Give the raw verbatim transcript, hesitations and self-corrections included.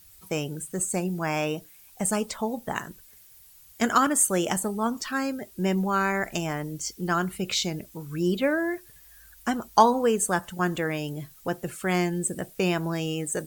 things the same way as I told them. And honestly, as a longtime memoir and nonfiction reader, I'm always left wondering what the friends and the families of